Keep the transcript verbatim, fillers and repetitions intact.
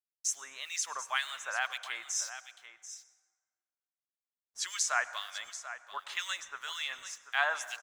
any sort of violence that advocates suicide bombing or killing civilians as the